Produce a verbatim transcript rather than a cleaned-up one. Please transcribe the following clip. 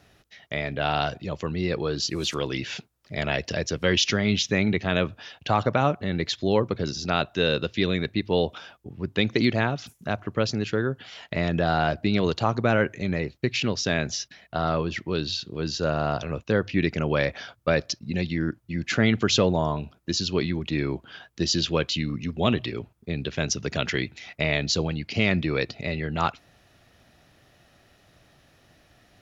And, uh, you know, for me, it was, it was relief. And I, it's a very strange thing to kind of talk about and explore because it's not the the feeling that people would think that you'd have after pressing the trigger. And uh, being able to talk about it in a fictional sense uh, was was was uh, I don't know, therapeutic in a way. But you know, you you train for so long. This is what you will do. This is what you you want to do in defense of the country. And so when you can do it, and you're not